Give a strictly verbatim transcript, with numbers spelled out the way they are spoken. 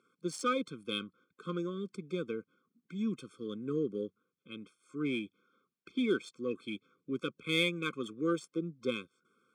The sight of them coming all together, beautiful and noble and free, pierced Loki with a pang that was worse than death.